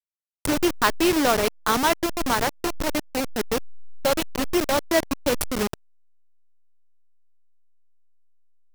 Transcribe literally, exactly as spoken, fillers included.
যদি হাতির লড়াই আমার জন্য মারাত্মকভাবে হয়ে থাকে তবে এটি লজ্জার বিষয় ছিল।